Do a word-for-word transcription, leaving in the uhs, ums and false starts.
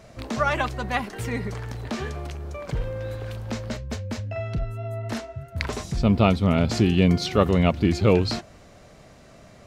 Right off the bat too. Sometimes when I see Yin struggling up these hills,